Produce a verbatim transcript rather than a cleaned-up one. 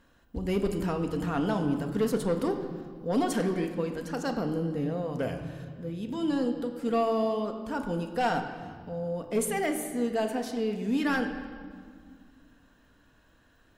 뭐 네이버든 다음이든 다 안 나옵니다. 그래서 저도 원어 자료를 거의 다 찾아봤는데요. 네. 네, 이분은 또 그렇다 보니까 어, 에스엔에스가 사실 유일한